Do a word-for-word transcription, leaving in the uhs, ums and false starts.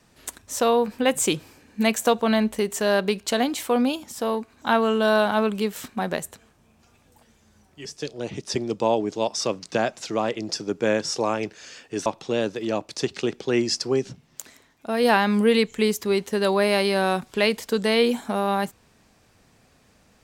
So let's see. Next opponent, it's a big challenge for me, so I will uh, I will give my best. You're still hitting the ball with lots of depth right into the baseline. Is there a player that you're particularly pleased with? Uh, yeah, I'm really pleased with the way I uh, played today. Uh, I